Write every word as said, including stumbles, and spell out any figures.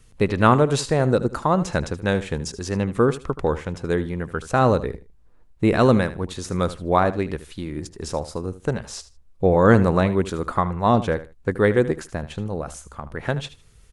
They did not understand that the content of notions is in inverse proportion to their universality. The element which is the most widely diffused is also the thinnest, or, in the language of the common logic, the greater the extension, the less the comprehension.